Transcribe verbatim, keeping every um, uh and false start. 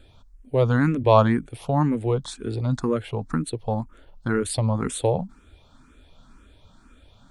whether in the body, the form of which is an intellectual principle, there is some other soul?